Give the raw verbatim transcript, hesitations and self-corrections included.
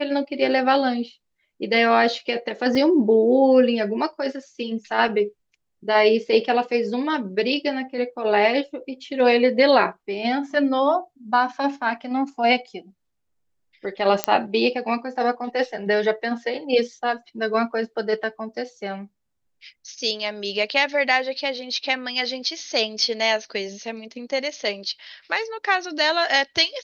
ele não queria levar lanche. E daí eu acho que até fazia um bullying, alguma coisa assim, sabe? Daí sei que ela fez uma briga naquele colégio e tirou ele de lá. Pensa no bafafá que não foi aquilo. Porque ela sabia que alguma coisa estava acontecendo. Daí eu já pensei nisso, sabe? De alguma coisa poder estar acontecendo. Sim, amiga, que a verdade é que a gente que é mãe, a gente sente, né, as coisas, isso é muito interessante. Mas no caso dela, é, tem